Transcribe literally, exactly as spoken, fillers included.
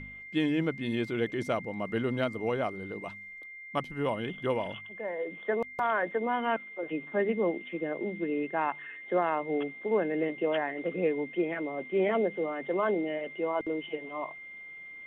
ပြင်ရေးမပြင်ရေးဆိုတဲ့ကိစ္စပေါ်မှာဘယ်လိုများသဘောရတယ်လို့ပါမဖြစ်ဖြစ်အောင်ပြောပါဦးဟုတ်ကဲ့ကျွန်မကျွန်မကဒီဖွဲ့စည်းပုံအခြေခံဥပဒေကကျွန်မဟိုပုံမှန်လည်းလည်းပြောရတယ်တကယ်ကိုပြင်ရမှာပြင်ရမှာဆိုတာကျွန်မအနေနဲ့ပြောရလို့ရှိရင်တော့